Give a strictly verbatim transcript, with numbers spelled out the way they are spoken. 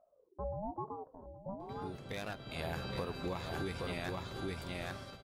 perak ya, berbuah kuehnya, buah kuehnya ya.